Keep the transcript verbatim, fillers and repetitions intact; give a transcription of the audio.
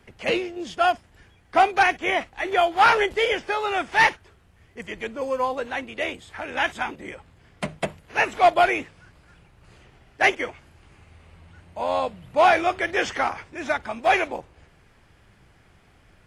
the keys and stuff. Come back here, and your warranty is still in effect. If you can do it all in ninety days. How does that sound to you? Let's go, buddy. Thank you. Oh, boy, look at this car. This is a convertible.